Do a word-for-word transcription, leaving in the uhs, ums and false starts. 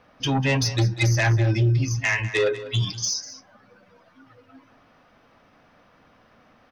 Students with disabilities and their peers.